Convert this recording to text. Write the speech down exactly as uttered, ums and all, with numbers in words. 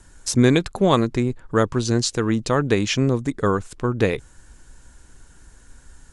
This minute quantity represents the retardation of the Earth per day.